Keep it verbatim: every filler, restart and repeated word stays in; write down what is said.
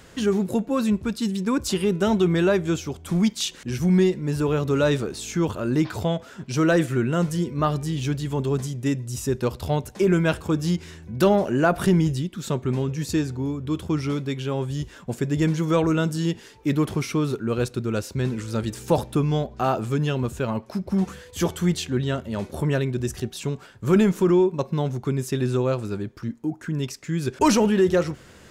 Je vous propose une petite vidéo tirée d'un de mes lives sur Twitch. Je vous mets mes horaires de live sur l'écran. Je live le lundi, mardi, jeudi, vendredi dès dix-sept heures trente et le mercredi dans l'après-midi, tout simplement du C S G O, d'autres jeux dès que j'ai envie. On fait des game viewers le lundi et d'autres choses le reste de la semaine. Je vous invite fortement à venir me faire un coucou sur Twitch. Le lien est en première ligne de description. Venez me follow. Maintenant, vous connaissez les horaires, vous n'avez plus aucune excuse. Aujourd'hui, les gars, je vous...